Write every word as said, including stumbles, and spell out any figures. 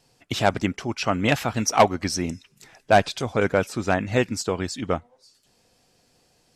Ich habe dem Tod schon mehrfach ins Auge gesehen, leitete Holger zu seinen Heldenstorys über.